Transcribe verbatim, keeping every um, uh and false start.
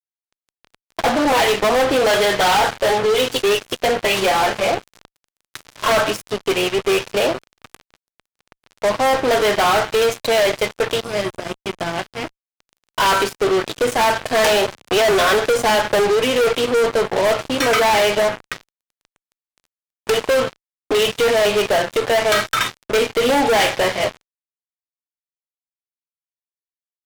अब हमारी बहुत ही मजेदार तंदूरी एक चिकन तैयार है। आप इसकी ग्रेवी देख लें, बहुत मजेदार टेस्ट है, चटपटी है, जायकेदार है। आप इसको रोटी के साथ खाएं या नान के साथ, तंदूरी रोटी हो तो बहुत ही मजा आएगा। बिल्कुल मीट जो है ये गल चुका है, बेहतरीन जायका है।